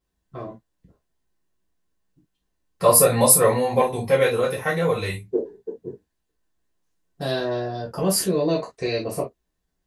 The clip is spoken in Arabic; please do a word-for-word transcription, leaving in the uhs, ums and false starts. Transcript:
اه. انت اصلا المصري عموما برضو متابع دلوقتي حاجه ولا ايه؟ آه كمصري والله كنت بفكر